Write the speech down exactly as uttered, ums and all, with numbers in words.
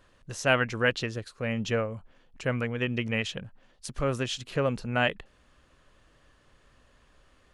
"The savage wretches!" exclaimed Joe, trembling with indignation. "Suppose they should kill him tonight!"